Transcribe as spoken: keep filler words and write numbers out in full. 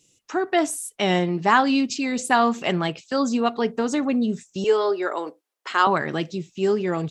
purpose and value to yourself and like fills you up, like those are when you feel your own power, like you feel your own